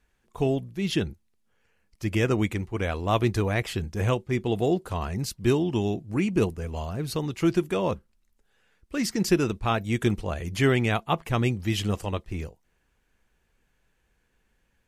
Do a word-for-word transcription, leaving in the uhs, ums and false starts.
called Vision. Together we can put our love into action to help people of all kinds build or rebuild their lives on the truth of God. Please consider the part you can play during our upcoming Vision-a-thon appeal.